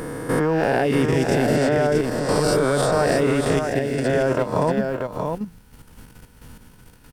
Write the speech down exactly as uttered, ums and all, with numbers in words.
A D P T website A D P T dot com.